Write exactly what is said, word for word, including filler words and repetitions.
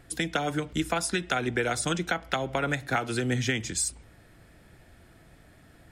sustentável e facilitar a liberação de capital para mercados emergentes.